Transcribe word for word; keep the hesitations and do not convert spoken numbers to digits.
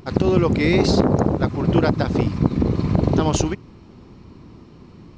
a todo lo que es la cultura tafí. Estamos subiendo.